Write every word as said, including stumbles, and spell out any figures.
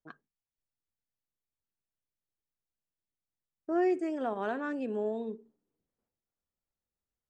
อะเฮ้ยจริงเหรอแล้วนอนกี่โมง